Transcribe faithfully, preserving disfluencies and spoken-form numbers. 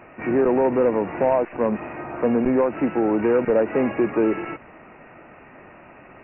You hear a little bit of applause from, from the New York people who were there, but I think that the